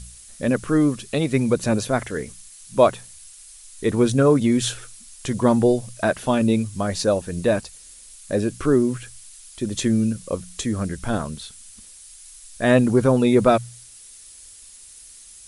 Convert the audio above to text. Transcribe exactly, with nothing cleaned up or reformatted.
and it proved anything but satisfactory. But it was no use to grumble at finding myself in debt, as it proved to the tune of two hundred pounds, and with only about